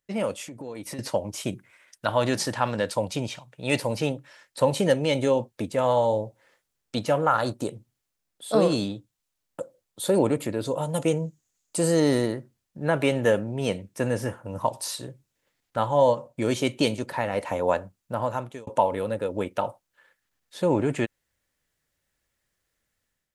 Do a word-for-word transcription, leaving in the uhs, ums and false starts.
之前有去过一次重庆，然后就吃他们的重庆小面，因为重庆重庆的面就比较比较辣一点，所嗯，以呃所以我就觉得说啊，那边就是那边的面真的是很好吃，然后有一些店就开来台湾，然后他们就有保留那个味道，所以我就觉得